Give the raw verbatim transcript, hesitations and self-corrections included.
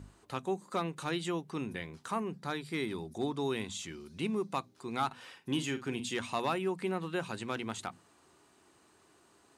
多国間海上訓練環太平洋合同演習リムパックがにじゅうくにちハワイ沖などで始まりました。